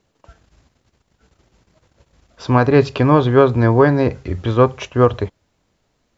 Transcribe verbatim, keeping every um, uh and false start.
смотреть кино звездные войны эпизод четвертый